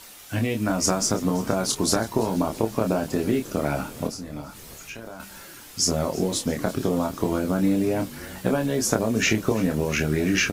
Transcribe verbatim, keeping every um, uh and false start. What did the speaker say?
Hneď na zásadnú otázku, za koho ma pokladáte vy, ktorá odznela včera z ôsmej kapitoly Markovho evanjelia, evanjelista veľmi šikovne vložil Ježišov